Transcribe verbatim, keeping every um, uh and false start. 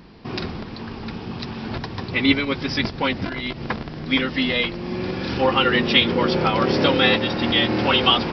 And even with the six point three liter V eight, four hundred and change horsepower, still manages to get twenty miles per